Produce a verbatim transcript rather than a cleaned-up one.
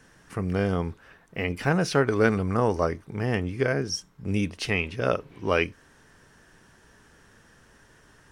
from them and kind of started letting them know, like, man, you guys need to change up. Like,